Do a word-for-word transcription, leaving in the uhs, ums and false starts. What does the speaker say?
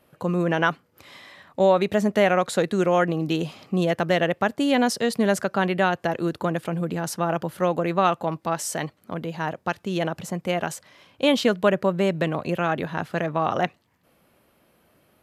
kommunerna. Och vi presenterar också i turordning de nyetablerade partiernas östnyländska kandidater utgående från hur de har svarat på frågor i valkompassen. Och de här partierna presenteras enskilt både på webben och i radio här före valet.